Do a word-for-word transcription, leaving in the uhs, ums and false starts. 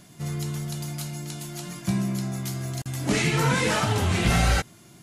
We were young.